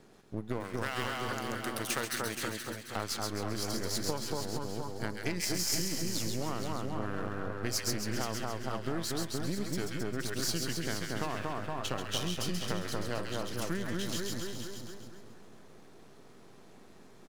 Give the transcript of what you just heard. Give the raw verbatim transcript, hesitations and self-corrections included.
We're going around, people try to make it as realistic as possible. And A C C is one where basically you have a very limited, very specific kind of card. Which are G T cards, we have three G T.